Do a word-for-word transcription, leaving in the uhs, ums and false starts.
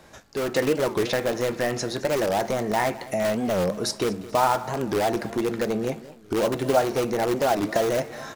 तो चलिए ब्लॉग को स्टार्ट करते हैं फ्रेंड्स। सबसे पहले लगाते हैं लाइट एंड उसके बाद हम दिवाली का पूजन करेंगे। तो अभी तो दिवाली का एक दिन, अभी दिवाली कल है